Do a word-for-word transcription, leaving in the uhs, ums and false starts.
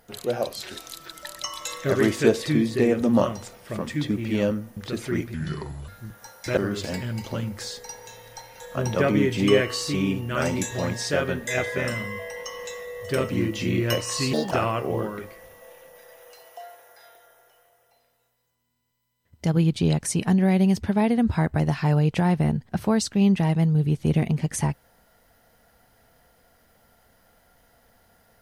Rahel Street. Every fifth Tuesday of the month from two p.m. to three p.m. Betters and Plinks on W G X C ninety point seven F M, W G X C dot org. W G X C underwriting is provided in part by the Highway Drive-In, a four-screen drive-in movie theater in Coxsackie.